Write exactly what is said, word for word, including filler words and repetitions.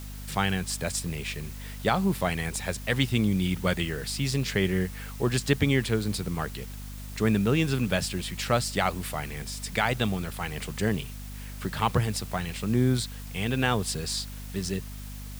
finance destination, Yahoo Finance has everything you need, whether you're a seasoned trader or just dipping your toes into the market. Join the millions of investors who trust Yahoo Finance to guide them on their financial journey. For comprehensive financial news and analysis, visit